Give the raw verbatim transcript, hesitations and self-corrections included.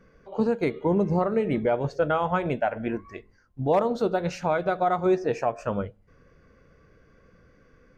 পক্ষ থেকে কোনো ধরনেরই ব্যবস্থা নেওয়া হয়নি তার বিরুদ্ধে, বরঞ্চ তাকে সহায়তা করা হয়েছে সবসময়।